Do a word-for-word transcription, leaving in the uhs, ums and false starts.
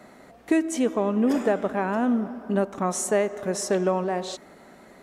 Que tirons-nous d'Abraham, notre ancêtre selon la chair?